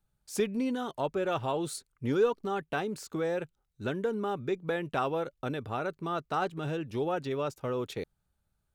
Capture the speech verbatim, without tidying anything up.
સિડનીના opera house, ન્યૂયોર્કના times square, લંડનમાં big બેન tower અને ભારતમાં તાજ મહેલ જોવા જેવા સ્થળો છે.